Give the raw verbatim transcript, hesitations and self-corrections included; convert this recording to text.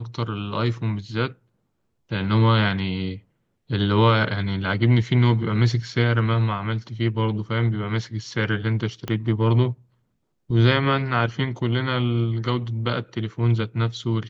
اكتر الايفون بالذات، لان هو يعني اللي هو يعني اللي عاجبني فيه ان هو بيبقى ماسك سعر مهما عملت فيه برضه، فاهم؟ بيبقى ماسك السعر اللي انت اشتريت بيه برضه. وزي ما احنا عارفين كلنا، جودة بقى التليفون ذات نفسه